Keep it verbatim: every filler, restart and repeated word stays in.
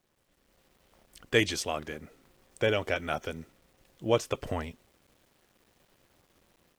They just logged in. They don't got nothing. What's the point?